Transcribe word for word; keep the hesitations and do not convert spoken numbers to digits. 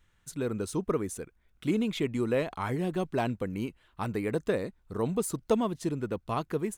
ஆஃபீஸ்ல இருந்த supervisor cleaning ஷெட்யூல அழகா பிளான் பண்ணி அந்த இடத்த ரொம்ப சுத்தமா வச்சிருந்தத பாக்கவே